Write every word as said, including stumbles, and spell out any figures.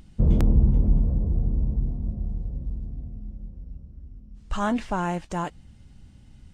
Pond five.